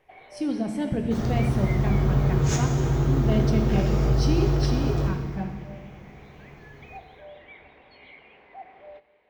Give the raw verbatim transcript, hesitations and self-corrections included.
Si usa sempre più spesso K K invece che C C H.